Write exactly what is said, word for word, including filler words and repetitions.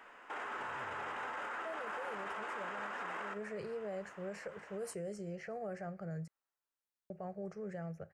那你跟你的同学们是不是就是因为除了除了学习，生活上可能互帮互助这样子，